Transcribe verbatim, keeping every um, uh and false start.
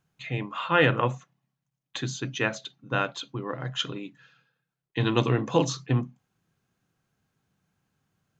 came high enough to suggest that we were actually in another impulse in